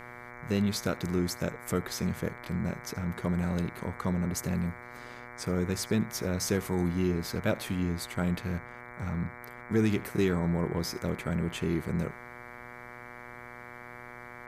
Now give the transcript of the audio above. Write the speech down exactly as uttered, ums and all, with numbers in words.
then you start to lose that focusing effect and that um, commonality or common understanding. So they spent uh, several years, about two years, trying to um, really get clear on what it was that they were trying to achieve, and that